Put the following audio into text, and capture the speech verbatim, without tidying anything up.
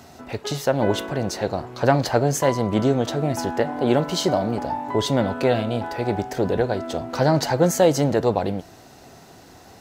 백칠십삼에 오십팔인 제가 가장 작은 사이즈인 미디움을 착용했을 때 이런 핏이 나옵니다. 보시면 어깨 라인이 되게 밑으로 내려가 있죠. 가장 작은 사이즈인데도 말입니다.